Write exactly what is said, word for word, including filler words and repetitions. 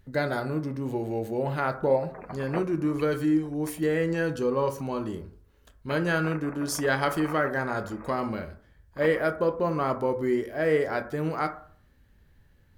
Ghana nuɖuɖu vovovowo hã kpɔ. Nye nuɖuɖu vevi wofia nye jollof mɔli. Menya nuɖuɖu sia hafi va Ghana dukɔa me eye ekpɔkpɔ nɔa bɔbɔe eye ate ŋu